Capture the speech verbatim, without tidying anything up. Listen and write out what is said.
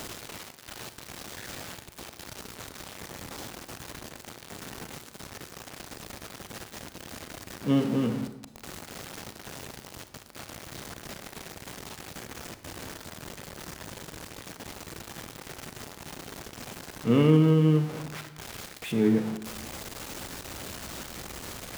嗯嗯。嗯，皮尤，